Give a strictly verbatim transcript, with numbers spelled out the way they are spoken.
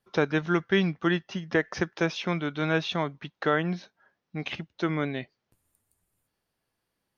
a développé une politique d'acceptation de donations en bitcoins, une crypto-monnaie.